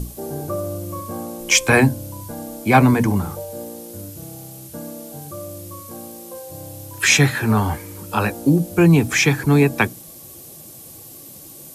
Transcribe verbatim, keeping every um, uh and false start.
Čte Jan Meduna. Všechno, ale úplně všechno je tak